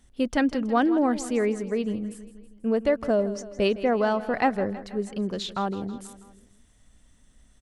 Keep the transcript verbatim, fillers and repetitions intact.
He attempted one more series of readings, and with their close, bade farewell forever to his English audience.